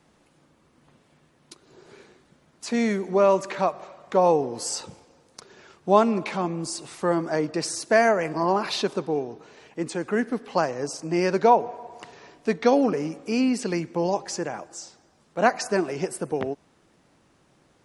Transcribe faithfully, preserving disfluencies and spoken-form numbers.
Two World Cup goals. One comes from a despairing lash of the ball into a group of players near the goal. The goalie easily blocks it out, but accidentally hits the ball